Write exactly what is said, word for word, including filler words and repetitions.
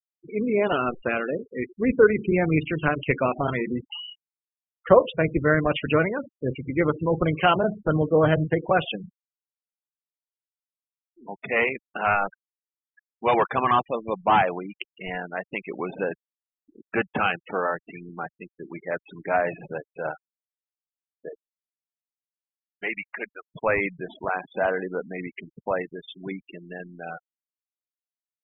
Indiana on Saturday, a three thirty p.m. Eastern Time kickoff on A B C. Coach, thank you very much for joining us. If you could give us some opening comments, then we'll go ahead and take questions. Okay. Uh, well, we're coming off of a bye week, and I think it was a good time for our team. I think that we had some guys that uh, that maybe couldn't have played this last Saturday, but maybe can play this week, and then uh,